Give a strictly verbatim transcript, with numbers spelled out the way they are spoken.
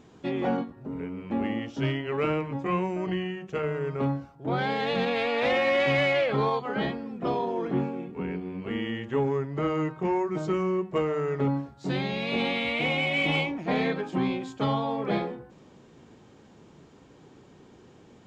And we sing around the throne eternal, way over in glory. When we join the chorus supernal, sing heaven's sweet story.